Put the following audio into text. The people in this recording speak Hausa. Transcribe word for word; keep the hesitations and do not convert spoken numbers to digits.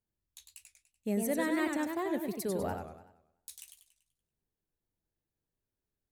Yanzu rana ta fara fitowa.